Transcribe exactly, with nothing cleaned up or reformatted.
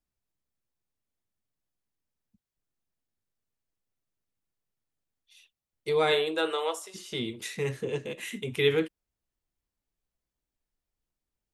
Eu ainda não assisti. Incrível